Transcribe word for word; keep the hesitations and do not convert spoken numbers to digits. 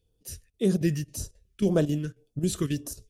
Erdédit, tourmaline, muscovite.